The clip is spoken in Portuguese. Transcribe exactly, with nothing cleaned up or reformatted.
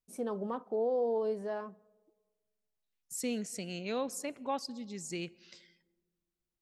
ensina alguma coisa. Sim, sim, eu sempre gosto de dizer,